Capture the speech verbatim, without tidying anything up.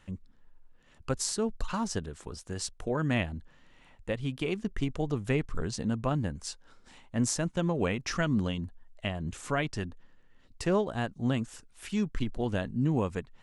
But so positive was this poor man that he gave the people the vapors in abundance, and sent them away trembling and frighted, till at length few people that knew of it